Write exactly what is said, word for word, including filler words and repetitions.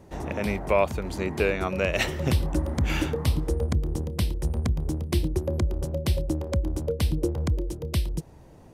Any bathrooms need doing, I'm there.